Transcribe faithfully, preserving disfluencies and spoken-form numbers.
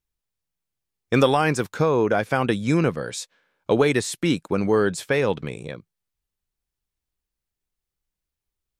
In the lines of code, I found a universe, a way to speak when words failed me.